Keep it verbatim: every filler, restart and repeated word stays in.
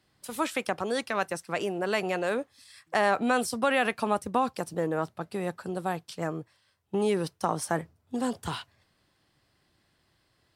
För först fick jag panik av att jag ska vara inne länge nu. Eh, men så började det komma tillbaka till mig nu. Att bara, gud, jag kunde verkligen njuta av så här, vänta.